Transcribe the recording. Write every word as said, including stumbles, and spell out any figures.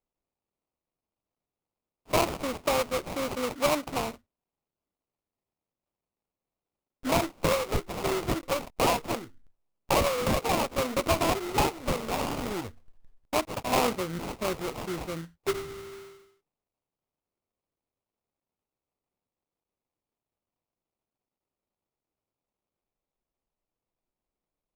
Nancy's favorite season is winter. My favorite season is autumn. I love autumn because I love the rain. What's Alvin's favorite season?